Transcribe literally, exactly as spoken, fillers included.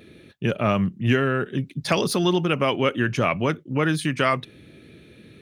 Yeah. Um, your tell us a little bit about what your job. What what is your job?